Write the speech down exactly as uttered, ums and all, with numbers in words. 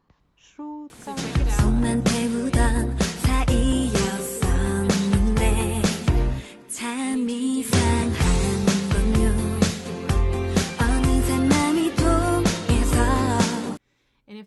Шутка. 손만 태우던 사이였었는데 참 이상한 건요. 어느새 마음이 통해서. And if